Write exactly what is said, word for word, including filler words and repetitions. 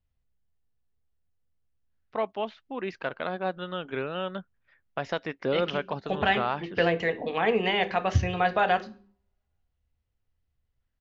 Propósito por isso, cara. O cara vai guardando a grana, vai se É atentando, vai que cortando os comprar em- gastos. pela internet online, né, acaba sendo mais barato